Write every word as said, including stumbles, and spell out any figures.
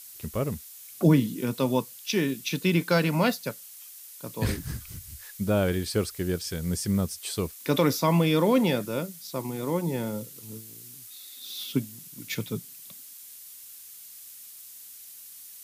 Каким паром? Ой, это вот четыре ка ремастер, который... Да, режиссерская версия на семнадцать часов. Который самая ирония, да? Самая ирония... Суть... Что-то...